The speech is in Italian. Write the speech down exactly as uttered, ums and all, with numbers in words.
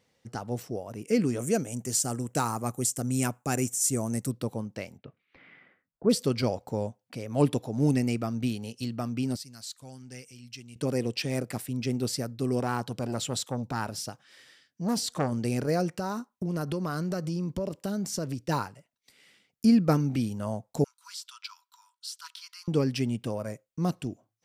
Saltavo fuori e lui ovviamente salutava questa mia apparizione tutto contento. Questo gioco, che è molto comune nei bambini, il bambino si nasconde e il genitore lo cerca fingendosi addolorato per la sua scomparsa, nasconde in realtà una domanda di importanza vitale. Il bambino con questo gioco sta chiedendo al genitore: ma tu